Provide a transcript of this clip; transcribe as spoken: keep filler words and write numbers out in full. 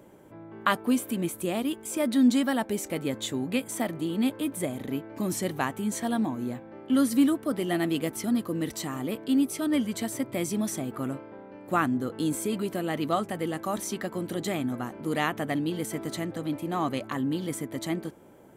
A questi mestieri si aggiungeva la pesca di acciughe, sardine e zerri, conservati in salamoia. Lo sviluppo della navigazione commerciale iniziò nel diciassettesimo secolo, quando, in seguito alla rivolta della Corsica contro Genova, durata dal millesettecentoventinove al millesettecentotrenta,